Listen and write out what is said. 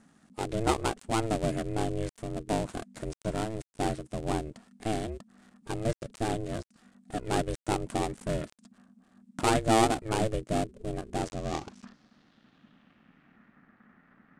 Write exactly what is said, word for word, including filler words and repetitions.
I do not much wonder we have no news from the Baltic, considering the state of the wind, and, unless it changes, it may be some time first. Pray God it may be good when it does arrive.